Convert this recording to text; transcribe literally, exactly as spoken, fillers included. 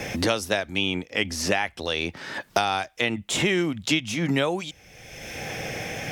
does that mean exactly? Uh, and two, did you know